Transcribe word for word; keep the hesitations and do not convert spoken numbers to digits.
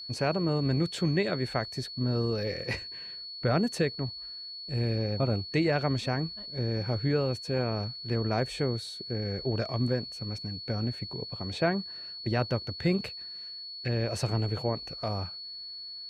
koncerter med, men nu turnerer vi faktisk med øh, børnetekno. Øh, Hvordan? D R Ramasjang øh, har hyret os til at lave liveshows. Øh, Oda Omvendt, som er sådan en børnefigur på Ramasjang, og jeg er doktor Pink, øh, og så render vi rundt og